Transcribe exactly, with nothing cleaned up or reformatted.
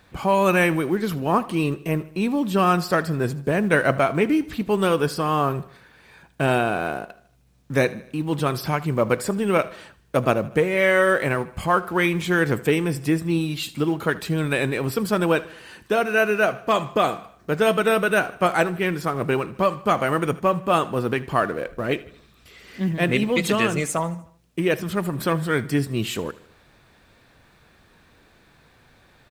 Paul and I, we're just walking, and Evil John starts on this bender about, maybe people know the song uh, that Evil John's talking about, but something about about a bear and a park ranger. It's a famous Disney little cartoon, and it was some song that went da da da da da bump bump, ba da ba da ba da. But I don't get into the song, but it went bump bump. I remember the bump bump was a big part of it, right? Mm-hmm. And Maybe Evil it's John, a Disney song. Yeah, it's some sort of from some sort of Disney short.